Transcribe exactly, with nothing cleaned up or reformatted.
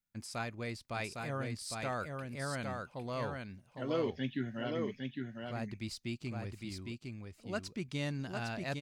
And Sideways by and Sideways Aaron Stark. Aaron, Aaron Stark. Hello. Aaron. Hello. Hello. Thank you for having Hello. me. Thank you for having Glad me. Glad to be speaking Glad with to be you. Speaking with you. Let's begin. Let's begin. Uh, at